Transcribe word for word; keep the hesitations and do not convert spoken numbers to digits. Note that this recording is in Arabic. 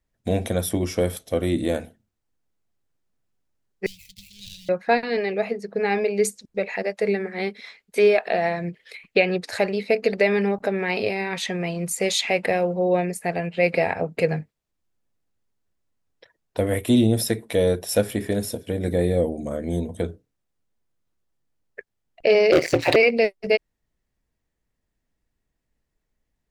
ممكن اسوق شوية في الطريق يعني. لو فعلا ان الواحد يكون عامل ليست بالحاجات اللي معاه دي، آم، يعني بتخليه فاكر دايما هو كان معاه ايه عشان ما ينساش حاجة وهو مثلا راجع او كده. طب احكي لي نفسك آه، تسافري فين السفرية اللي جاية ومع مين وكده؟ آه، السفرية اللي